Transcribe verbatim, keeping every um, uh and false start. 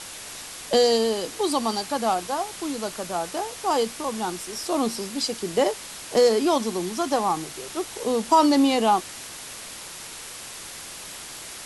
Eee, bu zamana kadar da, bu yıla kadar da gayet problemsiz, sorunsuz bir şekilde eee, yolculuğumuza devam ediyorduk. Iıı, pandemiye rağmen